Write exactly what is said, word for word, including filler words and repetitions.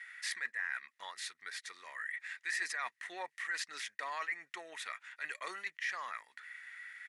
"Yes, madame," answered Mister Lorry. "This is our poor prisoner's darling daughter, and only child."